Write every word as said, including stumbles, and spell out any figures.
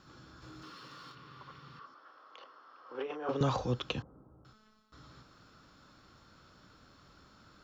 Время в Находке.